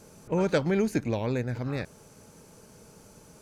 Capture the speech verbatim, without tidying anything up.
เออแต่ไม่รู้สึกร้อนเลยนะครับเนี่ย